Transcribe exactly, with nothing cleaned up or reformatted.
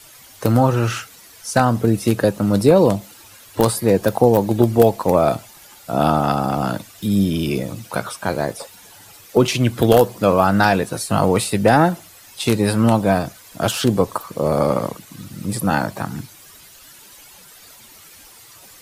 ты можешь сам прийти к этому делу после такого глубокого э, и, как сказать, очень плотного анализа самого себя, через много ошибок, э, не знаю, там,